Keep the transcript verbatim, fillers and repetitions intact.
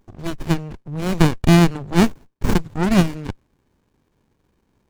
we can weave it in with the green